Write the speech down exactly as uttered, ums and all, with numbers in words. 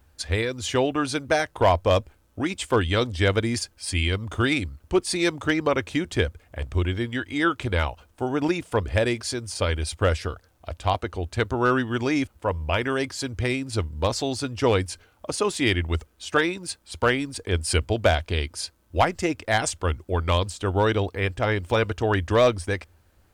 hands, shoulders, and back crop up, reach for Youngevity's C M Cream. Put C M Cream on a Q-tip and put it in your ear canal for relief from headaches and sinus pressure. A topical temporary relief from minor aches and pains of muscles and joints associated with strains, sprains, and simple backaches. Why take aspirin or non-steroidal anti-inflammatory drugs that